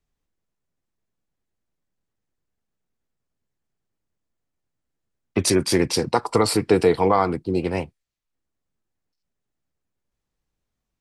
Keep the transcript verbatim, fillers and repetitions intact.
그치, 그치, 그치. 딱 들었을 때 되게 건강한 느낌이긴 해.